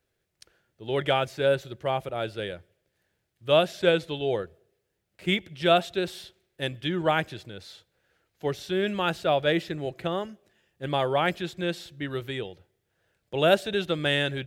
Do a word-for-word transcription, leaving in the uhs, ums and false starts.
The Lord God says to the prophet Isaiah, "Thus says the Lord, keep justice and do righteousness, for soon my salvation will come and my righteousness be revealed. Blessed is the man who